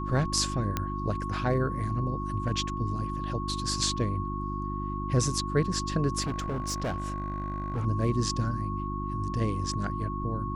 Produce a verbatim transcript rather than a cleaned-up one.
Perhaps fire, like the higher animal and vegetable life it helps to sustain, has its greatest tendency towards death when the night is dying and the day is not yet born.